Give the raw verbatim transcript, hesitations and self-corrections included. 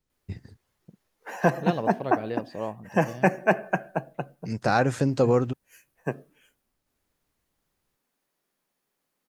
لا انا بتفرج عليها بصراحة، انت فاهم. انت عارف انت برضو